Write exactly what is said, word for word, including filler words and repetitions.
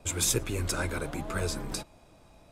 As recipient, I gotta be present.